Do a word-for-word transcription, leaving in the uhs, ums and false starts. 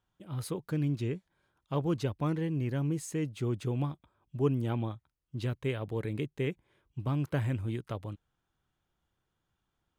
ᱟᱥᱚᱜ ᱠᱟᱹᱱᱟᱹᱧ ᱡᱮ ᱟᱵᱚ ᱡᱟᱯᱟᱱ ᱨᱮ ᱱᱤᱨᱟᱹᱢᱤᱥ ᱥᱮ ᱡᱚᱼᱡᱚᱢᱟᱜ ᱵᱚᱱ ᱧᱟᱢᱟ ᱡᱟᱛᱮ ᱟᱵᱚ ᱨᱮᱸᱜᱮᱡ ᱛᱮ ᱵᱟᱝ ᱛᱟᱦᱮᱱ ᱦᱩᱭᱩᱜ ᱛᱟᱵᱚᱱ ᱾